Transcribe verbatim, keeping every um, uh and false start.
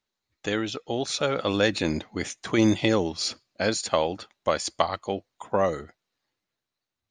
There is also a legend with Twin Hills, as told by Sparkle Crowe.